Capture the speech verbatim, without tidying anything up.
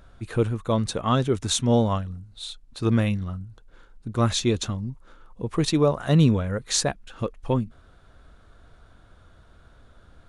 We could have gone to either of the small islands, to the mainland, the glacier tongue, or pretty well anywhere except Hut Point.